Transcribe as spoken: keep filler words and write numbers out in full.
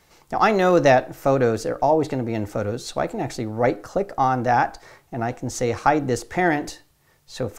Now I know that photos are always going to be in Photos, so I can actually right click on that and I can say hide this parent. So